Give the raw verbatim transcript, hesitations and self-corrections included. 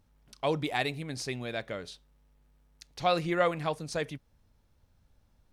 I would be adding him and seeing where that goes. Tyler Hero in health and safety.